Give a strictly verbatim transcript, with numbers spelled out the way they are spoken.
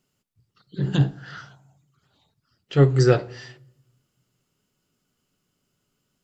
Çok güzel.